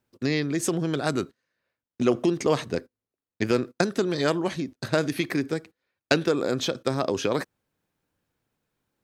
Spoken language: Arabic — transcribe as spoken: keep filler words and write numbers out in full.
اثنين، ليس مهم العدد. لو كنت لوحدك إذن أنت المعيار الوحيد، هذه فكرتك، أنت اللي أنشأتها أو شاركت